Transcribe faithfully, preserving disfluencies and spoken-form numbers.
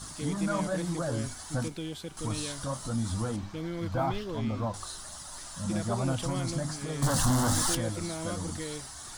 que me tiene aprecio, pues intento yo ser con ella lo mismo que conmigo, y, y tampoco mucho más, ¿no? Eh, no te voy a decir nada más porque